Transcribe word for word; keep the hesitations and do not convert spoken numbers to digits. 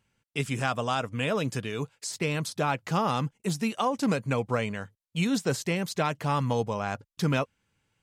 If you have a lot of mailing to do, Stamps dot com is the ultimate no-brainer. Use the Stamps dot com mobile app to mail...